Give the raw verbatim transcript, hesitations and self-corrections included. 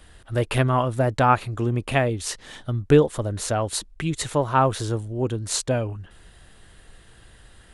And they came out of their dark and gloomy caves and built for themselves beautiful houses of wood and stone.